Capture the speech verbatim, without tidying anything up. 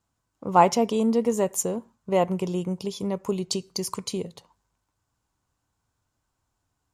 Weitergehende Gesetze werden gelegentlich in der Politik diskutiert.